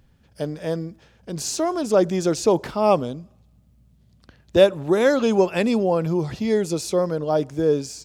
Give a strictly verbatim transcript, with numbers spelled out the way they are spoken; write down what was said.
And, and, and sermons like these are so common that rarely will anyone who hears a sermon like this